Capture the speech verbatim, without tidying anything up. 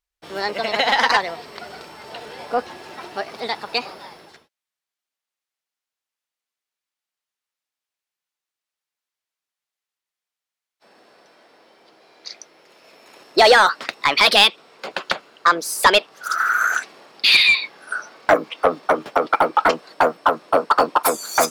무난히 좀 해야 되고 꼭 뭐, 일단 갈게. Yo yo, I'm Pancake. I'm Summit.